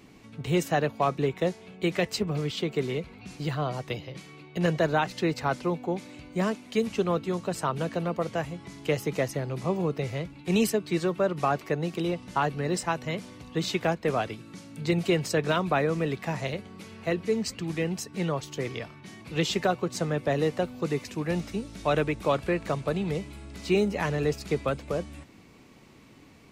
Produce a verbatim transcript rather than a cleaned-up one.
ढेर सारे ख्वाब लेकर एक अच्छे भविष्य के लिए यहाँ आते हैं। इन अंतर्राष्ट्रीय छात्रों को यहाँ किन चुनौतियों का सामना करना पड़ता है, कैसे कैसे अनुभव होते हैं, इन्हीं सब चीजों पर बात करने के लिए आज मेरे साथ हैं ऋषिका तिवारी, जिनके इंस्टाग्राम बायो में लिखा है helping students in Australia. Rishika कुछ समय पहले तक खुद एक स्टूडेंट थी और अब एक कॉर्पोरेट कंपनी में चेंज एनालिस्ट के पद पर